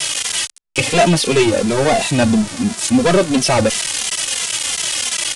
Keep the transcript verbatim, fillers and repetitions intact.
اخلاء مسؤوليه، اللي هو احنا بن... مجرد بنساعدك.